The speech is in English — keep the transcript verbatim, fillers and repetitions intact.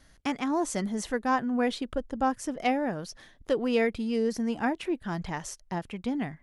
And Allison has forgotten where she put the box of arrows that we are to use in the archery contest after dinner.